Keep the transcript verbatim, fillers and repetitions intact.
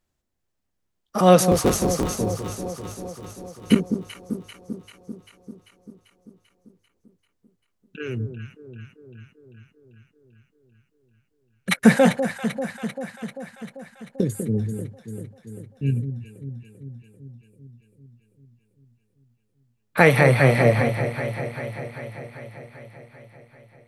ああ、そうそうそうそうそう。うん。そうですね。うん。はいはいはいはいはいはいはいはいはいはいはいはいはいはいはいはいはいはいはいはいはいはいはいはいはいはいはいはいはいはいはいはいはいはいはいはいはいはいはいはいはいはいはいはいはいはいはいはいはいはいはいはいはいはいはいはいはいはいはいはいはいはいはいはいはいはいはいはいはいはいはいはいはいはいはいはいはいはいはいはいはいはいはいはいはいはいはいはいはいはいはいはいはいはいはいはいはいはいはいはいはいはいはいはいはいはいはいはいはいはいはいはいはいはいはいはいはい